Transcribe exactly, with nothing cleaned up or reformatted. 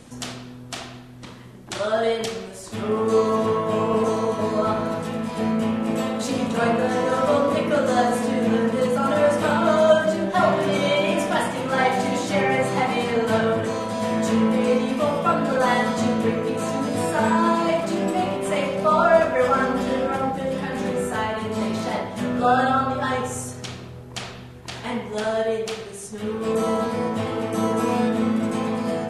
But in the school, she joined the noble Nicholas to learn his honors code, to help him in his questing life, to share his heavy load, to rid evil from the land, to bring peace to his side, to make it safe for everyone, to roam through the countryside, and they shed blood on the ice and blood in the snow.